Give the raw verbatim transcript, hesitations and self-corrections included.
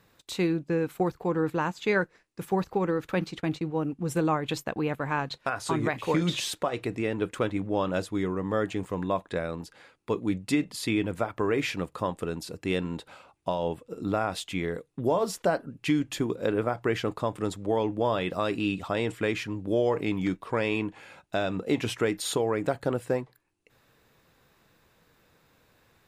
to the fourth quarter of last year, the fourth quarter of twenty twenty-one was the largest that we ever had ah, so on record. So a huge spike at the end of twenty-one as we were emerging from lockdowns, but we did see an evaporation of confidence at the end of last year. Was that due to an evaporation of confidence worldwide, that is high inflation, war in Ukraine, um, interest rates soaring, that kind of thing?